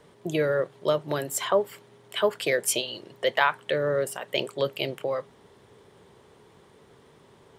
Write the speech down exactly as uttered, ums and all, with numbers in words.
your loved one's health healthcare team, the doctors, I think, looking for